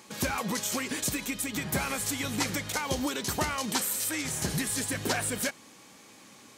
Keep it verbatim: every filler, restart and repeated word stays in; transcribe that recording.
Thou retreat, stick it to your dynasty, you'll leave the coward with a crown deceased. This is their passive